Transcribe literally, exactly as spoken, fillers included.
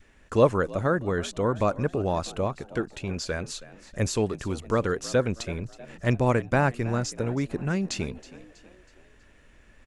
Glover at the hardware store bought Nippewa stock at thirteen cents and sold it to his brother at seventeen and bought it back in less than a week at nineteen.